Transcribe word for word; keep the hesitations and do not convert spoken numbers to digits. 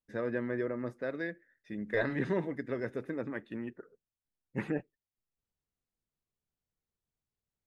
Regresaba ya media hora más tarde, sin cambio, porque te lo gastaste en las maquinitas.